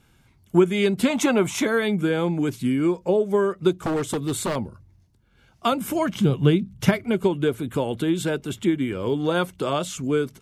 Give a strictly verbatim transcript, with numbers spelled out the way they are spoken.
with the intention of sharing them with you over the course of the summer. Unfortunately, technical difficulties at the studio left us with